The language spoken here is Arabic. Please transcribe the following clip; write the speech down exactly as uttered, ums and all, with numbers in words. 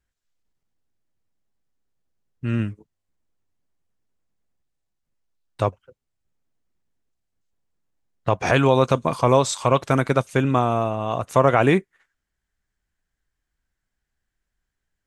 امم. طب طب حلو والله. طب خلاص خرجت انا كده في فيلم آه، اتفرج عليه.